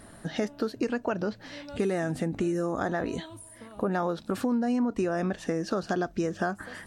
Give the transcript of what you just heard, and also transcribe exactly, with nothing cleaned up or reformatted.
gestos y recuerdos que le dan sentido a la vida. Con la voz profunda y emotiva de Mercedes Sosa, la pieza